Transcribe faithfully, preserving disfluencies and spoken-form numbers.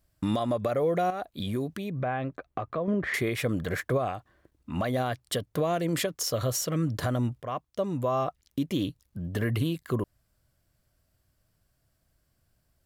मम Baroda U P bank account शेषं दृष्ट्वा मया चत्वारिंशत्सहस्रं धनं प्राप्तं वा इति दृढीकुरु।